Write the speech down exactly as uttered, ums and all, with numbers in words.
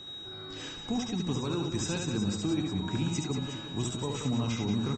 Пушкин позволял писателям, историкам, критикам, выступавшим у нашего микрофона,